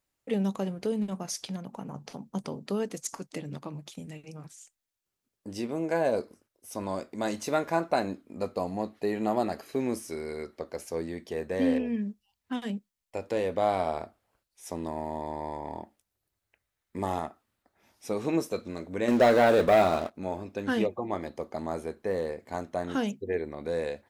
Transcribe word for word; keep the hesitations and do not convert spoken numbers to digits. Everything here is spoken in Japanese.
料理の中でもどういうのが好きなのかなと、あとどうやって作ってるのかも気になります。自分がその、まあ一番簡単だと思っているのはなんかフムスとかそういう系で、うん。はい。例えば、その、まあ、そう、フムスだとなんかブレンダーがあれば、もう本当にはい。ひよこ豆とか混ぜて簡単にはい。作れるので、